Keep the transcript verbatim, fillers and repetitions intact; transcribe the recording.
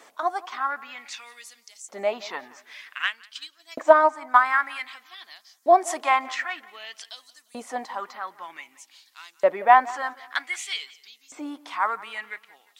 other Caribbean tourism destinations, and Cuban exiles in Miami and Havana once again trade words over the recent hotel bombings. I'm Debbie Ransom, and this is B B C Caribbean Report.